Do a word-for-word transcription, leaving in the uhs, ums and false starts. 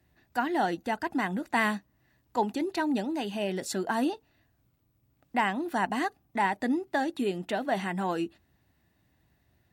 có lợi cho cách mạng nước ta. Cũng chính trong những ngày hè lịch sử ấy, Đảng và Bác đã tính tới chuyện trở về Hà Nội.